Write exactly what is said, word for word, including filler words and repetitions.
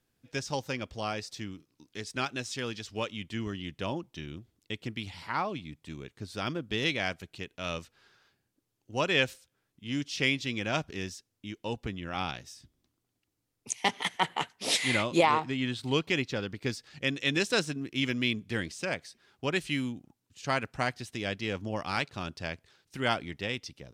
this whole thing applies to, it's not necessarily just what you do or you don't do. It can be how you do it, because I'm a big advocate of what if you changing it up is you open your eyes. You know, yeah. you, you just look at each other because, and, and this doesn't even mean during sex. What if you try to practice the idea of more eye contact throughout your day together?